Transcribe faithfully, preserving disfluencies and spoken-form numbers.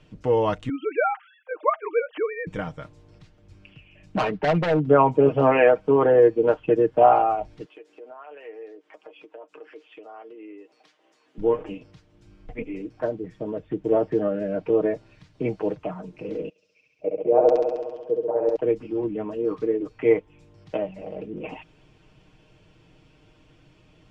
Poi ha chiuso già quattro operazioni di entrata. Ma intanto abbiamo preso un allenatore di una serietà eccezionale, capacità professionali buoni, quindi tanti ci siamo assicurati un allenatore importante. È chiaro il tre di luglio, ma io credo che eh,